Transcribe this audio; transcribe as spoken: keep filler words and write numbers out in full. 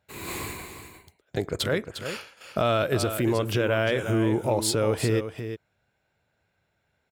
I think that's right. That's right. Uh, is a female, uh, is a female Jedi, Jedi who, who also hit, hit